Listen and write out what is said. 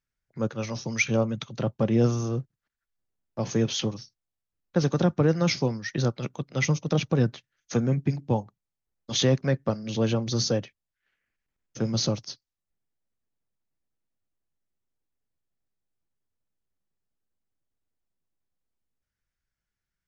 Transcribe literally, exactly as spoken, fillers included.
Como é que nós não fomos realmente contra a parede? Pá, foi absurdo. Quer dizer, contra a parede nós fomos. Exato, nós, nós fomos contra as paredes. Foi mesmo ping-pong. Não sei é como é que, pá, nos aleijamos a sério. Foi uma sorte.